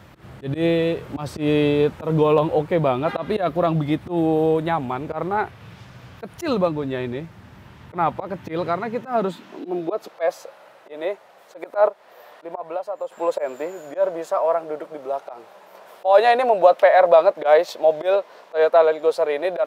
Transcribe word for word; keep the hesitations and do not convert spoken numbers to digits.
Jadi masih tergolong oke banget, tapi ya kurang begitu nyaman karena kecil bangkunya ini. Kenapa kecil? Karena kita harus membuat space ini sekitar lima belas atau sepuluh sentimeter biar bisa orang duduk di belakang. Pokoknya ini membuat P R banget guys, mobil Toyota Land Cruiser ini. Dan